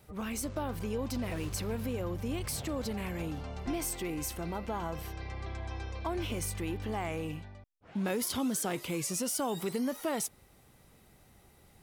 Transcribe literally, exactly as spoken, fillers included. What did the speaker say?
Rise above the ordinary to reveal the extraordinary. Mysteries from above. On History Play. Most homicide cases are solved within the first